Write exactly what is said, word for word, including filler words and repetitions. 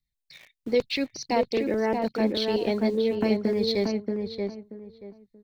Their troops scattered around the country and the nearby villages.